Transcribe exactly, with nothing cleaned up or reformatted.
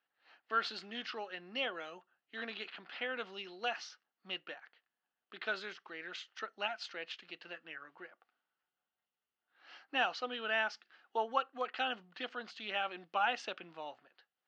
versus neutral and narrow, you're going to get comparatively less mid-back because there's greater lat stretch to get to that narrow grip. Now, somebody would ask, well, what, what kind of difference do you have in bicep involvement?